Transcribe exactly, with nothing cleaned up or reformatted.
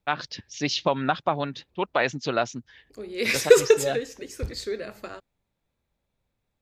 macht, sich vom Nachbarhund totbeißen zu lassen. Oh je, das, hat mich das ist sehr, natürlich nicht so die schöne Erfahrung.